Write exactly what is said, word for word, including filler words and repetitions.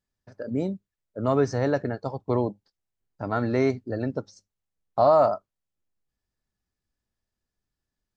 التامين ان هو بيسهل لك انك تاخد قروض. تمام، ليه؟ لان انت بس... اه